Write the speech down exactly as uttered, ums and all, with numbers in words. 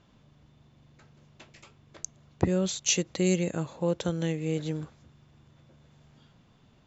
пес четыре охота на ведьм